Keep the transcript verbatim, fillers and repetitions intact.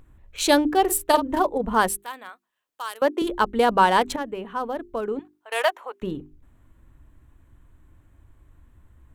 शंकर स्तब्ध उभा असताना पार्वती आपल्या बाळाच्या देहावर पडून रडत होती.